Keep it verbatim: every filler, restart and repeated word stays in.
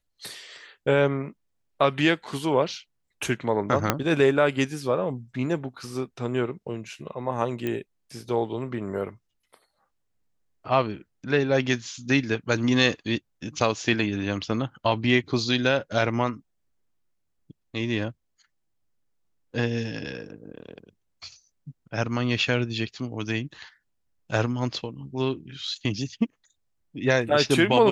Em, Abiye Kuzu var. Türk malından. Aha. Bir de Leyla Gediz var ama yine bu kızı tanıyorum oyuncusunu ama hangi dizide olduğunu bilmiyorum. Abi Leyla Gezisi değil de ben yine bir tavsiyeyle geleceğim sana. Abiye Kuzu'yla Erman neydi ya? Ee, Erman Yaşar diyecektim, o değil. Erman Toroğlu neydi? Yani Yani işte Türk malı